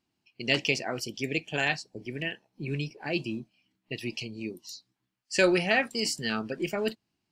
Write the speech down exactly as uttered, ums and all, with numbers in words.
In that case, I would say give it a class or give it a unique I D that we can use. So we have this now, but if I would